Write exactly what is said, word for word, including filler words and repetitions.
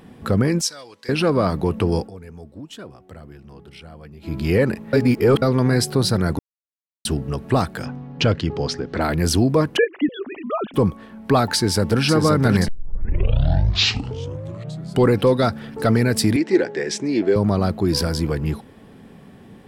Kamenca otežava, gotovo onemogućava pravilno održavanje higijene, ali je idealno mesto za nagomilanje zubnog plaka. Čak i posle pranja zuba, čestom plak se zadržava na ne... Pored toga, kamenac iritira tesni i veoma lako izaziva njih.